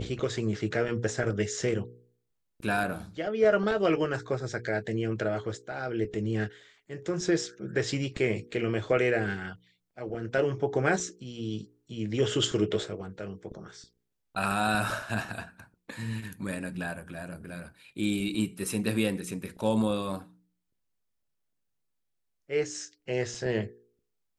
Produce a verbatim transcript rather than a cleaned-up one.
México significaba empezar de cero. Claro. Ya había armado algunas cosas acá, tenía un trabajo estable, tenía... Entonces decidí que, que lo mejor era aguantar un poco más y, y dio sus frutos aguantar un poco más. Ah, bueno, claro, claro, claro. Y, y te sientes bien, te sientes cómodo. Es, es, eh,